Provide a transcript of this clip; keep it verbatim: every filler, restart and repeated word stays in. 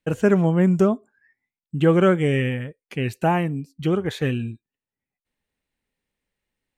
tercer momento, yo creo que, que está en. Yo creo que es el.